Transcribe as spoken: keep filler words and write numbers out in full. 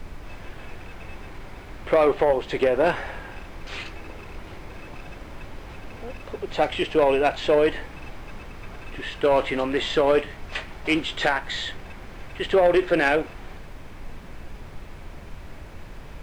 profiles together. Put the tacks just to hold it that side, just starting on this side, inch tacks just to hold it for now.